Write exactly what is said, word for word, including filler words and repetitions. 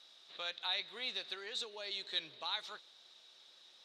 But I agree that there is a way you can bifurcate